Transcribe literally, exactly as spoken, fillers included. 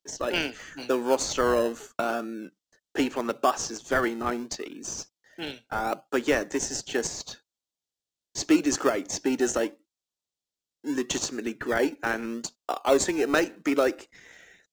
It's like mm, mm. the roster of um, people on the bus is very nineties. Mm. Uh, but yeah, this is just... Speed is great. Speed is like legitimately great, and I was thinking it might be like